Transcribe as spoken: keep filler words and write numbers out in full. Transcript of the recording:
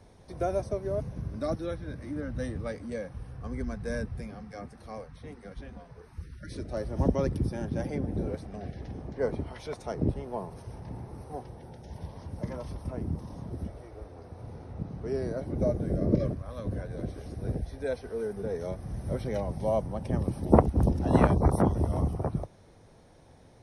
She done that stuff, y'all? I'll do that shit either they like, yeah, I'm gonna get my dad thing. I'm going to college. She ain't going. She ain't going. Her shit's tight. My brother keeps saying that. I hate when you do that. That's annoying. Yeah, her shit's tight. She ain't going. Come on. I got that shit tight. But yeah, that's what y'all do, y'all. I love, I love when I do that shit. Like, she did that shit earlier today, y'all. I wish I got on vlog, but my camera's full. I need to have my phone, y'all.